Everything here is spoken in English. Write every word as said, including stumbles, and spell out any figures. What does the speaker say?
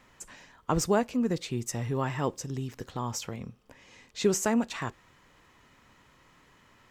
I was working with a tutor who I helped to leave the classroom. She was so much happier